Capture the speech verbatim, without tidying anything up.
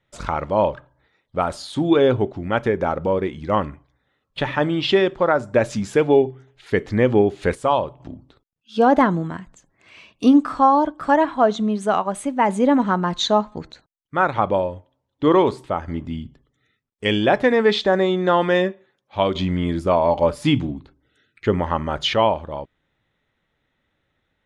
خروار و از سوء حکومت دربار ایران که همیشه پر از دسیسه و فتنه و فساد بود. یادم اومد این کار کار حاج میرزا آقاسی وزیر محمدشاه بود. مرحبا، درست فهمیدید. علت نوشتن این نامه حاجی میرزا آقاسی بود که محمدشاه را